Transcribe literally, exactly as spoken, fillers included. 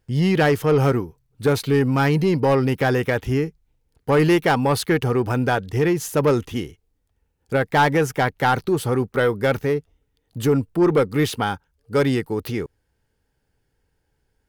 यी राइफलहरू, जसले माइनी बल निकालेका थिए, पहिलेका मस्केटहरूभन्दा धेरै सबल थिए र कागजका कारतुसहरू प्रयोग गर्थे जुन पूर्व ग्रिसमा गरिएको थियो।